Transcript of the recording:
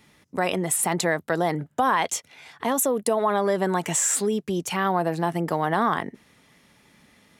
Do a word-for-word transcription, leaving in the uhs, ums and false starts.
right in the center of Berlin. But I also don't want to live in like a sleepy town where there's nothing going on.